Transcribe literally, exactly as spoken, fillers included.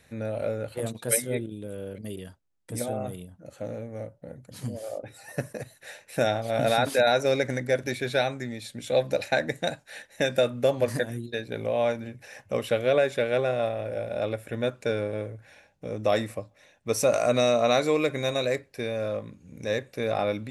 إن هي خمسة وسبعين مكسرة جيجا. المية، كسرة يا المية. خ- انا أنا عندي، انا عايز اقول لك ان كارت الشاشه عندي مش مش افضل حاجه. انت هتدمر كارت أيوة. الشاشه اللي هو لو شغالها يشغلها على فريمات آه، ضعيفه. بس انا انا عايز اقول لك ان انا لعبت آه، لعبت على البي